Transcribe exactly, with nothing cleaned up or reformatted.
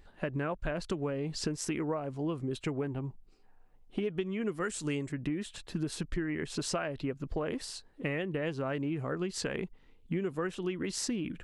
had now passed away since the arrival of Mister Wyndham. He had been universally introduced to the superior society of the place, and, as I need hardly say, universally received